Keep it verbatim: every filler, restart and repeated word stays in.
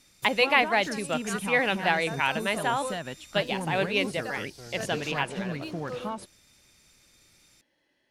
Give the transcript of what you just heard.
I think I've read two books this year, and I'm very proud of myself. But yes, I would be indifferent if somebody hasn't read a book.